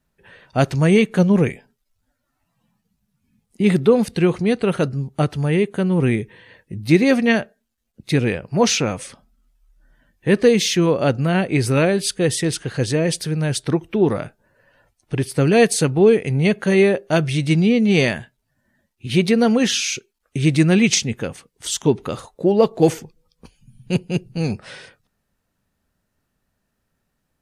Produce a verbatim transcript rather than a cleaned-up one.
от моей конуры. Их дом в трех метрах от, от моей конуры. Деревня-мошав. Это еще одна израильская сельскохозяйственная структура. Представляет собой некое объединение единомыш... единоличников, в скобках, кулаков.